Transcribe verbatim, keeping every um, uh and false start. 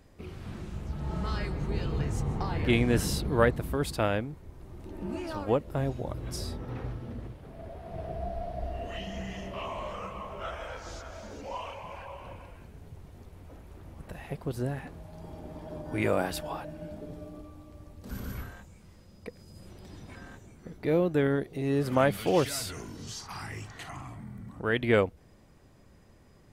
Getting this right the first time is what I want. What the heck was that? We are as one. Okay. There we go. There is my force. Ready to go.